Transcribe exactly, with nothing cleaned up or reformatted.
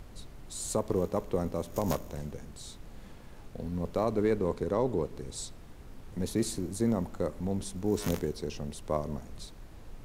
saprot aptuveni tās pamattendences. Un no tāda viedokļa raugoties, mēs visi zinām, ka mums būs nepieciešams pārmaiņas.